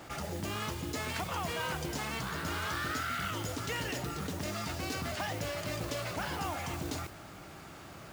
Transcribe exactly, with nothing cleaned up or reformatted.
Come on now. Get it. Hey, right on.